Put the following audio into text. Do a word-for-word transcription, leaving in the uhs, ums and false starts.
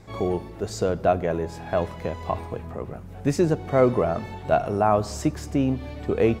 called the Sir Doug Ellis Healthcare Pathway Program. This is a program that allows sixteen to eighteen